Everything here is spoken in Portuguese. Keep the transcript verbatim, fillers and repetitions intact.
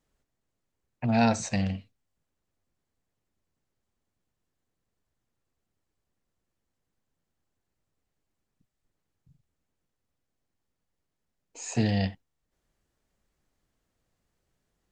Ah, sim. Sim.